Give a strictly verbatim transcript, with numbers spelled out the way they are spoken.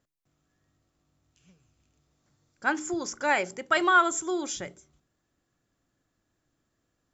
конфуз кайф ты поймала слушать